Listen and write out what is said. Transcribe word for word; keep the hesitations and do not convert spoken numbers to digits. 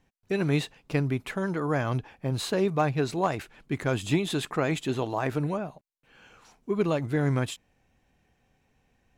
Enemies can be turned around and saved by his life because Jesus Christ is alive and well. We would like very much